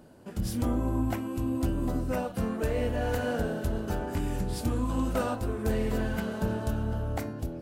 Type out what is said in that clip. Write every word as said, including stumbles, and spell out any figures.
Smooth operator.